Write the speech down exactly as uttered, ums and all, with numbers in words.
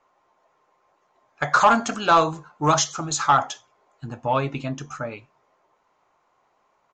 A current of love rushed from his heart, and the boy began to pray.